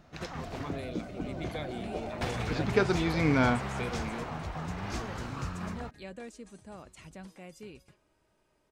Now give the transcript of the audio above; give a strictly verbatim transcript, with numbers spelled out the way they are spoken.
Is it because I'm using the... 저녁 여덟 시부터 자정까지